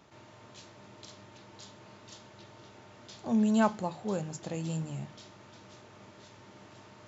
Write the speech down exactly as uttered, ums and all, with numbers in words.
у меня плохое настроение